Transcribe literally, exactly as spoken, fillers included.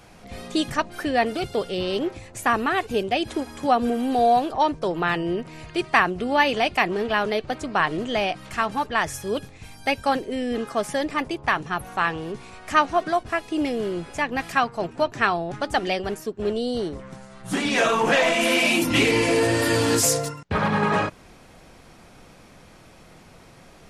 ที่ขับเคลื่อนด้วยตัวเองสามารถเห็นได้ทุกทั่วมุมมองอ้อมโตมันติดตามด้วยรายการเมืองลาวในปัจจุบันและข่าวรอบล่าสุดแต่ก่อนอื่นขอเชิญท่านติดตามรับฟังข่าวรอบโลกภาคที่หนึ่งจากนักข่าวของพวกเขาประจำแรงวันศุกร์มื้อนี้ วี โอ เอ News